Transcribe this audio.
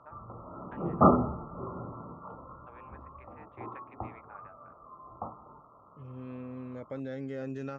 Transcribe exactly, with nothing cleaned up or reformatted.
अब इनमें से किसे चेचक की देवी कहा जाता है? अपन जाएंगे अंजना।